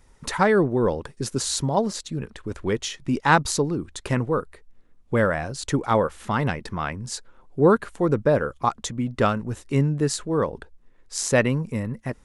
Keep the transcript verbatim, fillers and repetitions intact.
entire world is the smallest unit with which the absolute can work, whereas to our finite minds, work for the better ought to be done within this world, setting in at